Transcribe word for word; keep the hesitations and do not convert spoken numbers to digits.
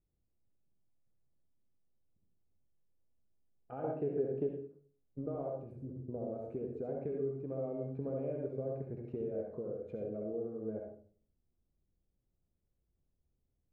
Anche perché, no, no, ma scherzi, anche l'ultima l'ultima aneddoto, anche perché, ecco, cioè, il lavoro non è